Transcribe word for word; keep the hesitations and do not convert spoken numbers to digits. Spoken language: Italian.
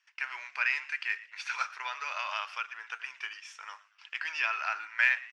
che avevo un parente che mi stava provando a, a far diventare interista, no? E quindi al, al me